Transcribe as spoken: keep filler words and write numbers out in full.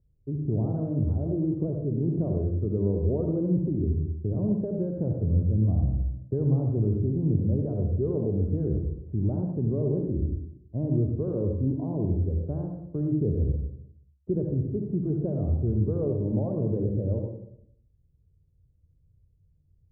To honoring highly requested new colors for their award-winning seating, they always have their customers in mind. Their modular seating is made out of durable materials to last and grow with you. And with Burroughs, you always get fast, free shipping. Get up to sixty percent off during Burroughs Memorial Day sale